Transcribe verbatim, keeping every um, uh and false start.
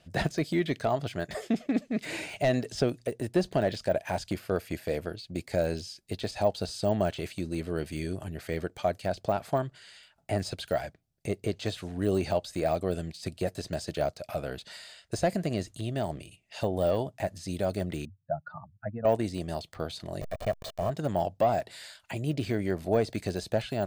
That's a huge accomplishment. And so at this point, I just got to ask you for a few favors, because it just helps us so much if you leave a review on your favorite podcast platform and subscribe. It, it just really helps the algorithms to get this message out to others. The second thing is email me, hello at z dog m d dot com. I get all these emails personally. I can't respond to them all, but I need to hear your voice, because especially on